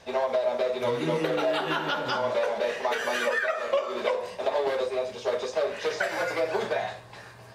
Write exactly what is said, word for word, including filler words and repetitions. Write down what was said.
You know I'm bad, I'm bad, you know, you know, you know, I'm bad, I'm bad, come on, come on, you know, that, like, really don't. And the whole world does the answer just right. Just tell, just tell me once again, who's bad?